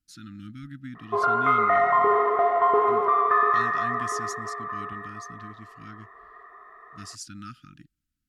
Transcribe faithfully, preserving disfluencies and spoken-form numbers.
in einem Neubaugebiet oder sanieren wir ein alteingesessenes Gebäude. Und da ist natürlich die Frage, was ist denn nachhaltig?